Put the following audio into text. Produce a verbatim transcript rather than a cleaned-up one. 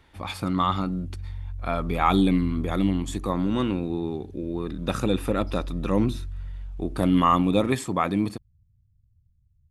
في احسن معهد آه، بيعلم بيعلم الموسيقى عموما، و... ودخل الفرقة بتاعت الدرامز، وكان مع مدرس، وبعدين